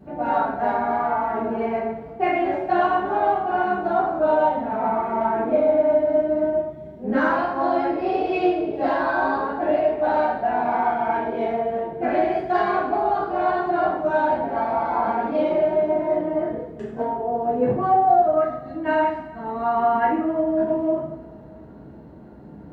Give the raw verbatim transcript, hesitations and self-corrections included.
Ой, Боже наш царю,